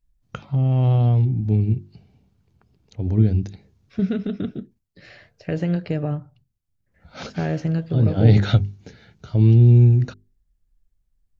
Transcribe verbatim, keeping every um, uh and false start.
가문, 아, 모르겠는데. 잘 생각해봐. 잘 아니, 아니, 생각해보라고. 감, 감,